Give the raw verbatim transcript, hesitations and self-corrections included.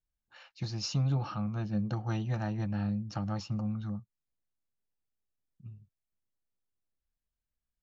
就是新入行的人都会越来越难找到新工作。嗯